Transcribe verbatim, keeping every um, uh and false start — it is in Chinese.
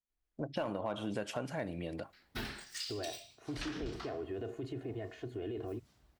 那这样的话就是在川菜里面的。对，夫妻肺片，我觉得夫妻肺片吃嘴里头